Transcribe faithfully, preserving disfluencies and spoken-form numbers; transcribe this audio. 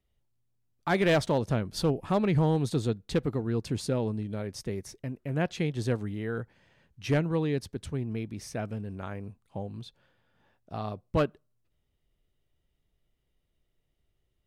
I get asked all the time, so how many homes does a typical realtor sell in the United States? And and that changes every year. Generally, it's between maybe seven and nine homes. Uh, but